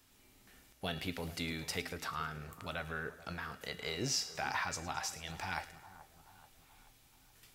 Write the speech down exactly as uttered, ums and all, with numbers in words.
When people do take the time, whatever amount it is, that has a lasting impact.